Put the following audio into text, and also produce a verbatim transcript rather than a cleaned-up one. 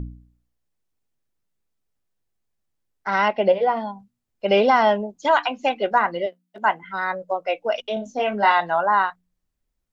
À cái đấy là cái đấy là chắc là anh xem cái bản đấy là cái bản Hàn, còn cái của em xem là nó là